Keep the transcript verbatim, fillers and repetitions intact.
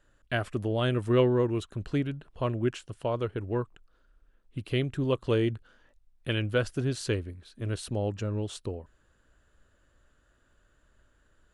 After the line of railroad was completed upon which the father had worked, he came to Laclede and invested his savings in a small general store.